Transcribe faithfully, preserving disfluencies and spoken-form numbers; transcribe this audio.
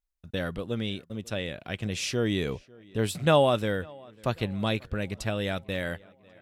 there, but let me let me tell you, I can assure you, there's no other fucking Mike Brigatelli out there